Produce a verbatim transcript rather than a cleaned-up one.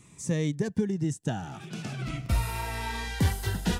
Essaye d'appeler des stars.